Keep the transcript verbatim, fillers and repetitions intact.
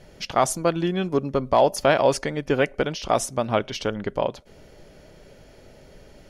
Straßenbahnlinien wurden beim Bau zwei Ausgänge direkt bei den Straßenbahnhaltestellen gebaut.